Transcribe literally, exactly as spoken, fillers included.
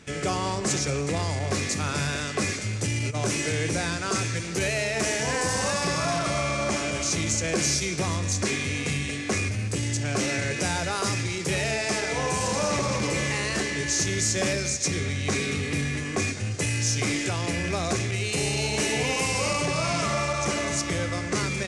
Gone such a long time, longer than I can bear. She says she wants me, tell her that I'll be there. And if she says to you she don't love me,